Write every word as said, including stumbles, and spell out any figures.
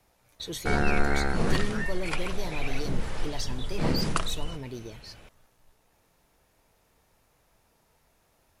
Sus filamentos tienen un color verde amarillento y las anteras son amarillas.